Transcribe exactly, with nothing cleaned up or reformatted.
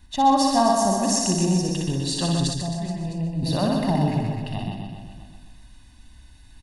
Charles felt some misgivings at first on discovering his own colour in the can.